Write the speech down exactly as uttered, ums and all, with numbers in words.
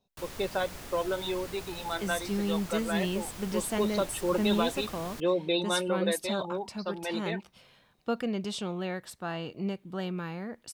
उसके साथ प्रॉब्लम ये होती है कि is ईमानदारी से जॉब doing कर रहा है तो Disney's The उसको सब Descendants छोड़ the के बाकी musical. जो बेईमान This लोग runs रहते हैं till वो October सब मिल के tenth. Book and additional lyrics by Nick Blaemire.